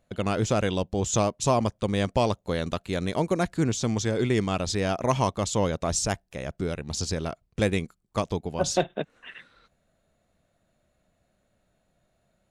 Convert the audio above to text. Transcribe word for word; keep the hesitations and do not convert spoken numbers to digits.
aikana Ysärin lopussa saamattomien palkkojen takia, niin onko näkynyt semmoisia ylimääräisiä rahakasoja tai säkkejä pyörimässä siellä Pledin katukuvassa?